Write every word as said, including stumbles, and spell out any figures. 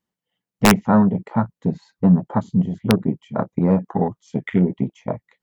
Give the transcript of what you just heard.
They found a cactus in the passenger's luggage at the airport's security check.